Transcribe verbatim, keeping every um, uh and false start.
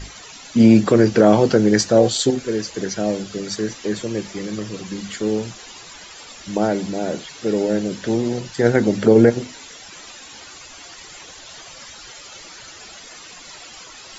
Y con el trabajo también he estado súper estresado, entonces eso me tiene, mejor dicho, mal, mal. Pero bueno, ¿tú tienes algún problema?